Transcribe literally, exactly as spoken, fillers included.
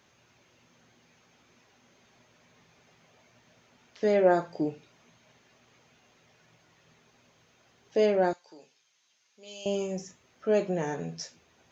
Feraku. Feraku means pregnant.